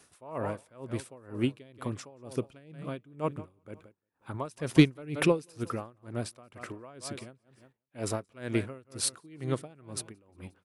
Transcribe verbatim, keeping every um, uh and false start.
far I fell before I regained control of the plane, I do not know, but I must have been very close to the ground when I started to rise again, as I plainly heard the squealing of animals below me.